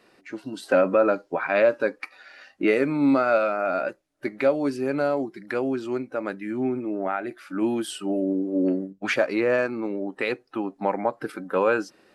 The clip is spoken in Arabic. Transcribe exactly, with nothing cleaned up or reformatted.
تشوف مستقبلك وحياتك، يا اما تتجوز هنا وتتجوز وانت مديون وعليك فلوس و- وشقيان وتعبت واتمرمطت في الجواز.